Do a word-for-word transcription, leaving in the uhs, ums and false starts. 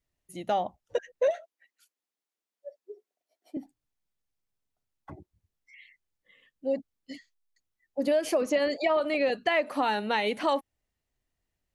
急到。我我觉得首先要那个贷款买一套